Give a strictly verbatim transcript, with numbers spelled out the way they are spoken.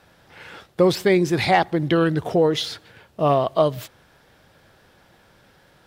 those things that happened during the course uh, of